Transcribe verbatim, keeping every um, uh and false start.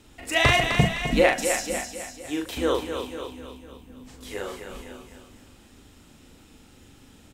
Dead? Yes. Yes. Yes. Yes. You killed me. Killed.